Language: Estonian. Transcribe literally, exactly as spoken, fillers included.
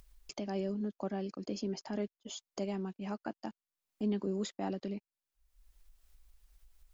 ega jõudnud korralikult esimest harjutust tegemagi hakata, enne kui uus peale tuli.